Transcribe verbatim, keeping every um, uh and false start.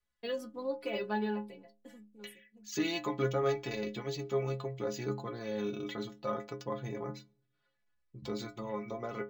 Pero supongo que valió la pena. No sé. Sí, completamente. Yo me siento muy complacido con el resultado del tatuaje y demás. Entonces no, no me arrepiento.